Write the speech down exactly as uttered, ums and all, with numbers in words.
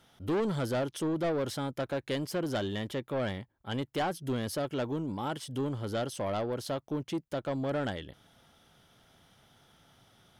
दोन हजार चोवदा वर्सा ताका कॅन्सर जाल्ल्याचें कळ्ळें आनी त्याच दुयेंसाक लागून मार्च दोन हजार सोळा वर्सा कोच्चींत ताका मरण आयलें.